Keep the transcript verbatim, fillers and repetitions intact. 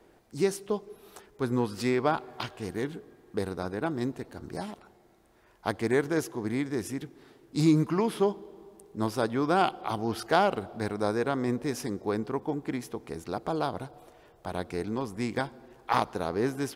Y esto pues nos lleva a querer verdaderamente cambiar, a querer descubrir, decir, e incluso nos ayuda a buscar verdaderamente ese encuentro con Cristo, que es la palabra, para que Él nos diga a través de su